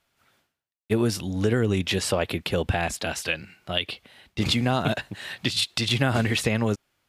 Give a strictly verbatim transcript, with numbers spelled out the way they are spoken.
It was literally just so I could kill past Dustin. Like, did you not? did you did you not understand what